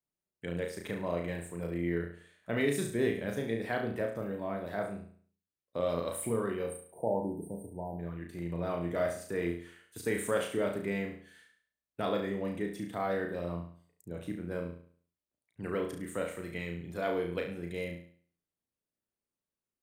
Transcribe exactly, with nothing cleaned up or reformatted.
you know, next to Kinlaw again for another year. I mean, it's just big. I think that having depth on your line, like having uh, a flurry of quality defensive linemen on your team, allowing you guys to stay to stay fresh throughout the game, not letting anyone get too tired. Um, you know, keeping them, you know, relatively fresh for the game. And that way, late into the game,